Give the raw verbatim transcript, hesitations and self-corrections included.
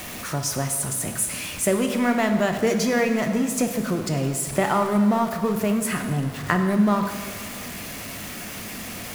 across West Sussex. So we can remember that during these difficult days, there are remarkable things happening and remarkable